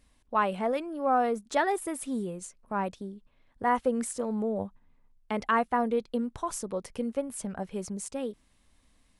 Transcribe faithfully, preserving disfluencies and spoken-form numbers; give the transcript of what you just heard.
"Why, Helen, you are as jealous as he is," cried he, laughing still more, and I found it impossible to convince him of his mistake.